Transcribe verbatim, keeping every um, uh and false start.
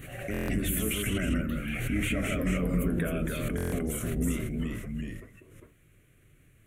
In his first commandment, you shall have no other gods before me.